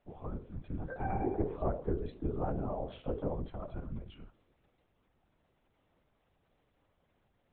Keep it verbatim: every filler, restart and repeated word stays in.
Woraufhin Flatter fragte sich Designer, Ausstatter und Theatermanager.